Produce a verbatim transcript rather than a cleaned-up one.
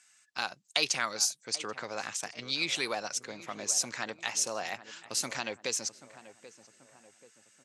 uh, eight hours for us to recover that asset. And usually where that's going from is some kind of S L A or some kind of business